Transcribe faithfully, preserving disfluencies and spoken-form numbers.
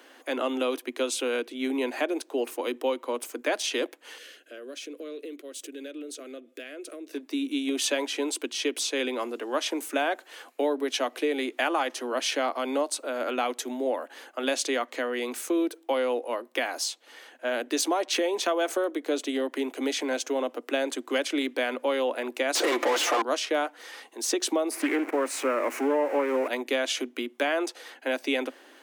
and unload because uh, the union hadn't called for a boycott for that ship. Uh, Russian oil imports to the Netherlands are not banned under the E U sanctions, but ships sailing under the Russian flag or which are clearly allied to Russia are not uh, allowed to moor unless they are carrying food, oil or gas. Uh, this might change, however, because the European Commission has drawn up a plan to gradually ban oil and gas imports from Russia. In six months, the imports uh, of raw oil and gas should be banned, and at the end of